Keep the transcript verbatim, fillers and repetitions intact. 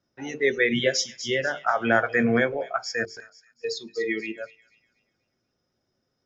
Nadie debería siquiera hablar de nuevo acerca de superioridad.